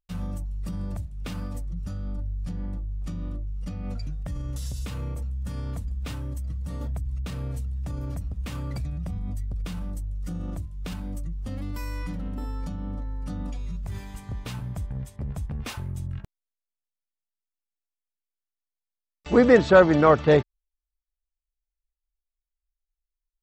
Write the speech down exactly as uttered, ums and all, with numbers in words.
We've been serving North Texas